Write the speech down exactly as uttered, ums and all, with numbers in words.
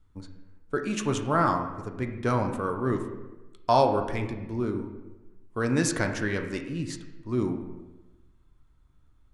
for each was round with a big dome for a roof. All were painted blue, for in this country of the East, blue